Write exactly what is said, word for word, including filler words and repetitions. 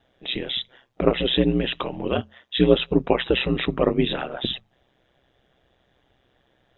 però se sent més còmode si les propostes són supervisades.